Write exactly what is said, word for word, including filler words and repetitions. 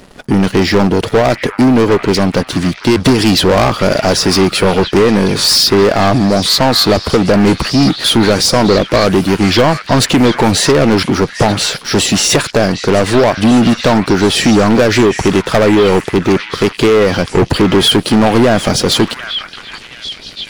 une région de droite, une représentativité dérisoire à ces élections européennes. C'est à mon sens la preuve d'un mépris sous-jacent de la part des dirigeants. En ce qui me concerne, je pense, je suis certain que la voix du militant que je suis engagé auprès des travailleurs, auprès des précaires, auprès de ceux qui n'ont rien face à ceux qui...